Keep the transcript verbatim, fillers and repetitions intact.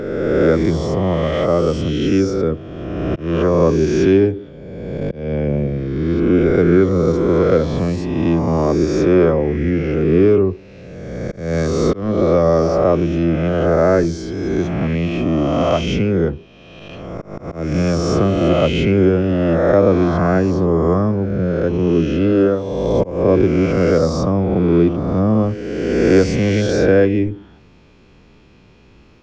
diese ao Rio de Janeiro, no estado de Minas Gerais, especificamente Ipatinga. A linha Santos de Ipatinga é cada vez mais inovando com tecnologia, frota de última geração como o leito cama, e assim a gente segue